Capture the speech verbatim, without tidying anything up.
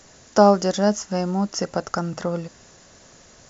стал держать свои эмоции под контролем